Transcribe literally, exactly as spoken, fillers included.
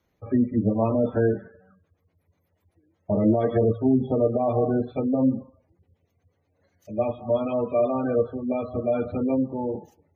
की जमानत है और अल्लाह के रसूल सल्लल्लाहु अलैहि वसल्लम, अल्लाह सुब्हानहू व तआला ने रसूलुल्लाह सल्लल्लाहु अलैहि वसल्लम को